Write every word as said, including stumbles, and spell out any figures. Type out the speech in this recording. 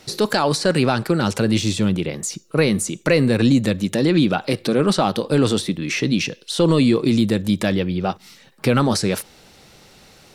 questo caos arriva anche un'altra decisione di Renzi. Renzi prende il leader di Italia Viva, Ettore Rosato, e lo sostituisce. Dice: sono io il leader di Italia Viva, che è una mossa che ha